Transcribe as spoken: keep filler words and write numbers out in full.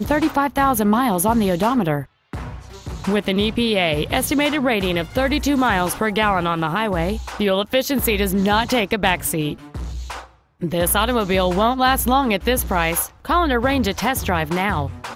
thirty-five thousand miles on the odometer. With an E P A estimated rating of thirty-two miles per gallon on the highway, fuel efficiency does not take a backseat. This automobile won't last long at this price. Call and arrange a test drive now.